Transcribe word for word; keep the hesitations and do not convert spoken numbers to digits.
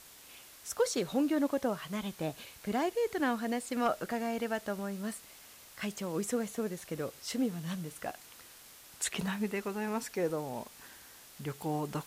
少し本業のことを離れてプライベートなお話も伺えればと思います。会長、お忙しそうですけど趣味は何ですか？月並みでございますけれども、旅行、読